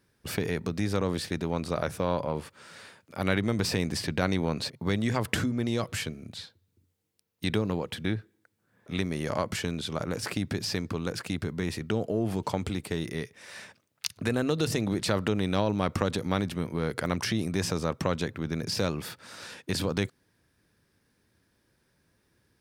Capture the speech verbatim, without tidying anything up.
fit it, but these are obviously the ones that I thought of. And I remember saying this to Danny once, when you have too many options, you don't know what to do. Limit your options, like let's keep it simple, let's keep it basic, don't overcomplicate it. Then another thing which I've done in all my project management work, and I'm treating this as a project within itself, is what they